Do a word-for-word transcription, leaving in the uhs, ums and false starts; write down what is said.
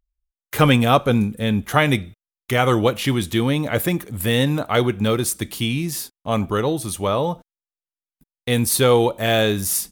coming up and, and trying to gather what she was doing, I think then I would notice the keys on Brittles as well. And so as